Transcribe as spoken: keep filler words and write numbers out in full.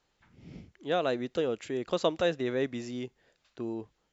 ya like return your tray cause sometimes they very busy to